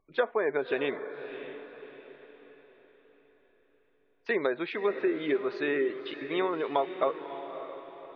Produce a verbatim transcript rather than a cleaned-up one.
Já foi evento de anime? Sim, mas os que você ia, você tinha uma...